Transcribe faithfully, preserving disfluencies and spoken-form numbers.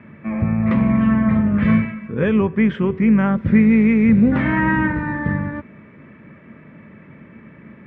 Θέλω πίσω την αφή μου